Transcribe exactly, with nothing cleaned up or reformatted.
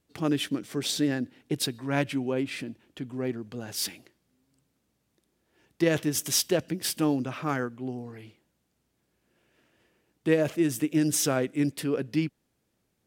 punishment for sin. It's a graduation to greater blessing. Death is the stepping stone to higher glory. Death is the insight into a deep